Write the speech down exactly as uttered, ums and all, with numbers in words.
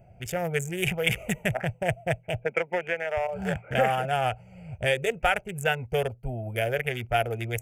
Diciamo così, poi Sei troppo generoso. No, no, ehm, del Partizan Tortuga, perché vi parlo di ques